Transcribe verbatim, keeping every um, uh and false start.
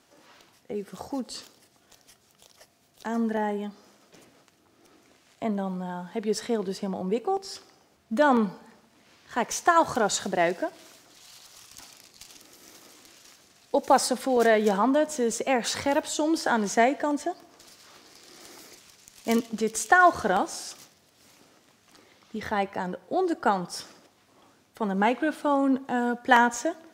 Even goed aandraaien. En dan uh, heb je het geheel dus helemaal omwikkeld. Dan ga ik staalgras gebruiken. Oppassen voor uh, je handen. Het is erg scherp soms aan de zijkanten. En dit staalgras, die ga ik aan de onderkant van de microfoon uh, plaatsen.